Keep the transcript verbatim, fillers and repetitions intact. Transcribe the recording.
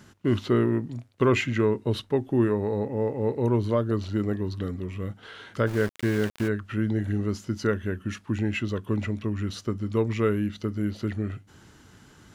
Chcę prosić o, o spokój, o, o, o rozwagę z jednego względu, że tak jak, jak, jak przy innych inwestycjach, jak już później się zakończą, to już jest wtedy dobrze i wtedy jesteśmy